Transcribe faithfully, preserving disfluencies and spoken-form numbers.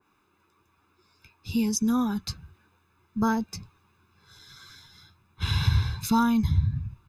He is not. But fine.